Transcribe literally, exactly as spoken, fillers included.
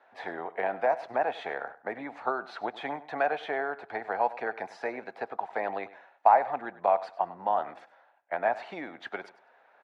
to, and that's Medi-Share. Maybe you've heard switching to Medi-Share to pay for healthcare can save the typical family five hundred bucks a month, and that's huge, but it's